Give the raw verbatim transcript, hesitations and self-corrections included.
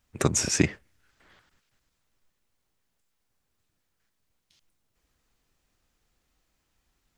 Entonces sí.